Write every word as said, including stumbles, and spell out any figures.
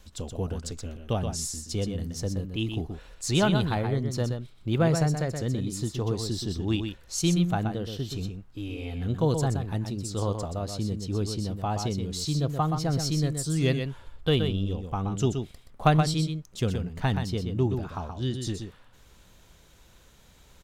走过的这个段时间人生的低谷，只要你还认真，礼拜三再整理一次就会事事如意，心烦的事情也能够在你安静之后找到新的机会、新的发现，有新的方向、新的资源对你有帮助。宽心就能看见路的好日子。